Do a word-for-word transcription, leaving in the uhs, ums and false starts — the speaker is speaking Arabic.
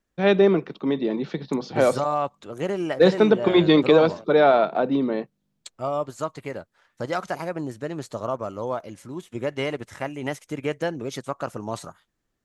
هي دايما كانت كوميديا، يعني دي فكره المسرحيه اصلا. بالظبط، غير ال... زي غير ستاند اب كوميديان كده بس الدراما. بطريقه قديمه يعني. اه بالظبط كده. فدي اكتر حاجه بالنسبه لي مستغربه، اللي هو الفلوس بجد هي اللي بتخلي ناس كتير جدا ما بقتش تفكر في المسرح.